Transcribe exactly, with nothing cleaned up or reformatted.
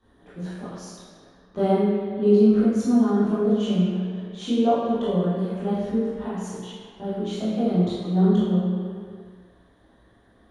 'Twas frost. Then, leading Prince Milan from the chamber, she locked the door, and they fled through the passage by which they had entered the underworld.